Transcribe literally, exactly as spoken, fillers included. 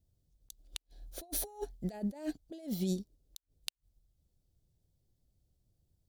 Fofo, dada kple vi.